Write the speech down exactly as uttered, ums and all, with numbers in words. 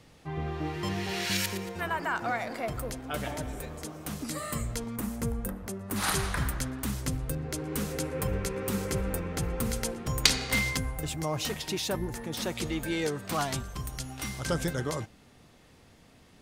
No, like that. All right. Okay. Cool. Okay. This is my sixty-seventh consecutive year of playing. I don't think they've got a